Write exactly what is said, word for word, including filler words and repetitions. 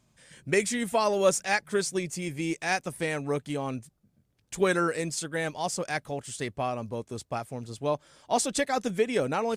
Make sure you follow us at Chris Lee T V, at The Fan Rookie on Twitter, Instagram, also at Culture State Pod on both those platforms as well. Also, check out the video, not only